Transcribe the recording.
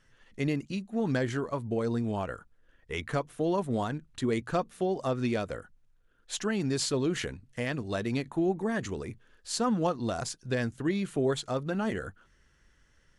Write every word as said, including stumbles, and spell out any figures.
in an equal measure of boiling water, a cupful of one to a cupful of the other. Strain this solution and, letting it cool gradually, somewhat less than three-fourths of the niter,